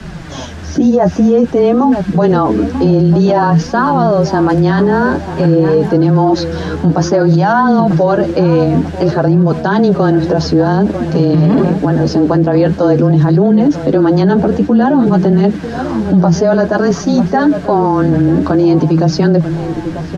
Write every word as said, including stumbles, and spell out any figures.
Sí, así es, tenemos, bueno, el día sábado, o sea, mañana, eh, tenemos un paseo guiado por eh, el Jardín Botánico de nuestra ciudad, que, bueno, se encuentra abierto de lunes a lunes, pero mañana en particular vamos a tener un paseo a la tardecita con, con identificación de